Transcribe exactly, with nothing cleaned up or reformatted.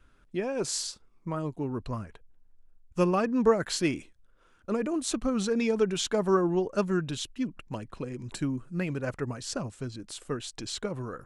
"Yes," my uncle replied. "The Leidenbrock Sea, and I don't suppose any other discoverer will ever dispute my claim to name it after myself as its first discoverer."